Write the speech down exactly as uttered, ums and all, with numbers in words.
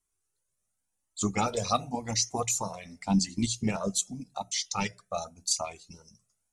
Sogar der Hamburger Sportverein kann sich nicht mehr als unabsteigbar bezeichnen.